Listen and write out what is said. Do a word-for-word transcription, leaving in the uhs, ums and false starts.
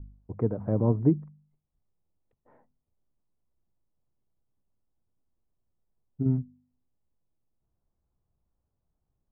وكده، فاهم قصدي؟ مم.